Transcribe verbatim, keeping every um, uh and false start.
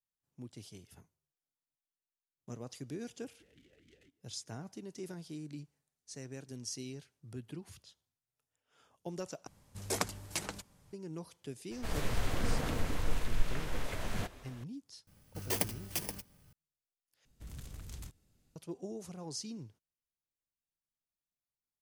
moeten geven. Maar wat gebeurt er? Er staat in het evangelie, zij werden zeer bedroefd. Omdat de afdelingen nog te veel gericht was op de dood en niet op het leven. Dat we overal zien